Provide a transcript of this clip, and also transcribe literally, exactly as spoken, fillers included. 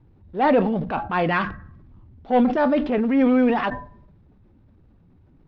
แล้วเดี๋ยวผมกลับไปนะผมจะไปเขียนรีวิวใน